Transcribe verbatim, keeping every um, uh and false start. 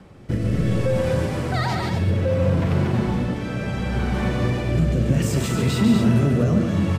Not the best situation, I know well.